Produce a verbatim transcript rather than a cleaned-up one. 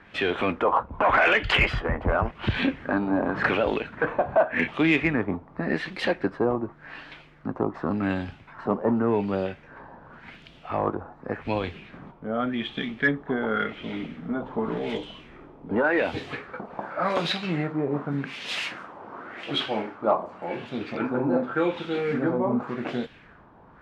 Je gewoon toch, toch elektrisch, weet je wel. En uh, dat is geweldig. Goeie herinnering. Het is exact hetzelfde. Met ook zo'n uh, zo'n enorm uh, houden. Echt mooi. Ja, die is, ik denk uh, van net voor de oorlog. Ja, ja. Oh, sorry, heb je ook een... Dat is gewoon, ja, gewoon. Een, een, een grotere jumbo.